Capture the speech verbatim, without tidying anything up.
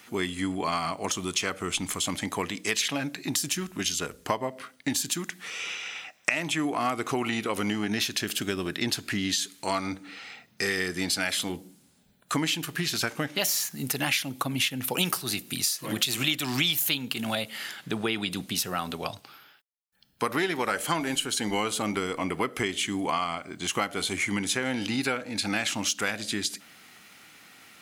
where you are also the chairperson for something called the Edgeland Institute, which is a pop-up institute. And you are the co-lead of a new initiative together with Interpeace on uh, the International Commission for Peace, is that correct? Yes, International Commission for Inclusive Peace, right. Which is really to rethink, in a way, the way we do peace around the world. But really what I found interesting was on the, on the webpage you are described as a humanitarian leader, international strategist.